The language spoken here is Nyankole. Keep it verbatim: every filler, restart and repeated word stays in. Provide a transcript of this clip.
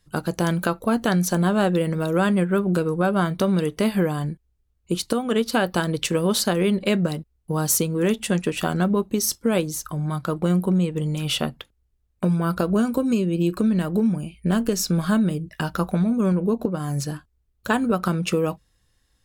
akatandika kukwatanisa n'ababaire nibarwanirira obugabe bw'abantu omuri Tehran, ekitongore kyatandikirweho Sarin Ebad owasingirwe ekicuncu kya Nobel Peace Prize omu mwaka gw'enkumi ibiri n'eshatu. Omu mwaka gw'enkumi ibiri ikumi na gumwe, Nages Mohammed akakoma omurundi gw'okubanza kandi bakamukyura